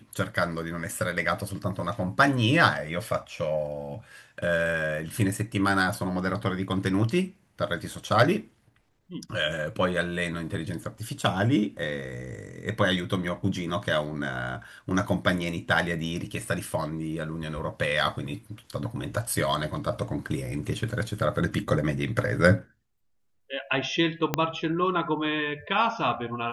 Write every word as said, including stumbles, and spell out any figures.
cercando di non essere legato soltanto a una compagnia, e io faccio eh, il fine settimana sono moderatore di contenuti per reti sociali, Mm. eh, poi alleno intelligenze artificiali e, e poi aiuto mio cugino che ha un, una compagnia in Italia di richiesta di fondi all'Unione Europea, quindi tutta documentazione, contatto con clienti, eccetera, eccetera, per le piccole e medie imprese. Eh, hai scelto Barcellona come casa per una